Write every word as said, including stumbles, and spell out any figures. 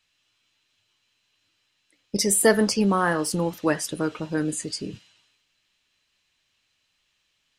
It is seventy miles northwest of Oklahoma City.